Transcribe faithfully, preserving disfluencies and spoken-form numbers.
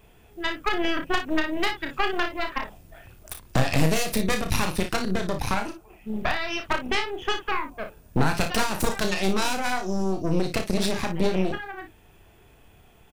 نكون نطلب من الناس الكل ما دخل. هذا في باب بحر، في قلب باب بحر؟ اي قدام شو ساعته؟ معناتها طلع فوق العمارة ومن الكتر يجي حد يرمي.